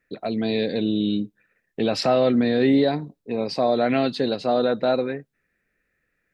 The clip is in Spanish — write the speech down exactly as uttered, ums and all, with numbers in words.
al me- el, el asado al mediodía, el asado a la noche, el asado a la tarde.